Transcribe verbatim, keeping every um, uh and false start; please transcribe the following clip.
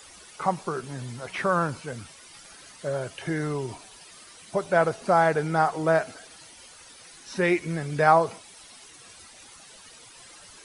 comfort and assurance, and uh, to put that aside and not let Satan and doubt